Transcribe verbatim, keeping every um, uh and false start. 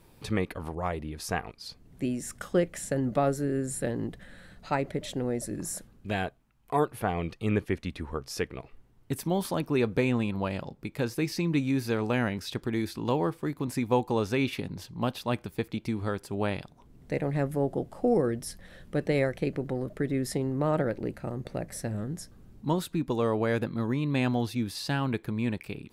to make a variety of sounds. These clicks and buzzes and high-pitched noises that aren't found in the fifty-two hertz signal. It's most likely a baleen whale because they seem to use their larynx to produce lower frequency vocalizations, much like the fifty-two hertz whale. They don't have vocal cords, but they are capable of producing moderately complex sounds. Most people are aware that marine mammals use sound to communicate,